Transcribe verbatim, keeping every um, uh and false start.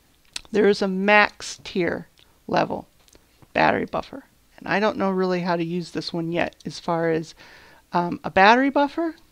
there is a max tier level battery buffer. And I don't know really how to use this one yet as far as um, a battery buffer.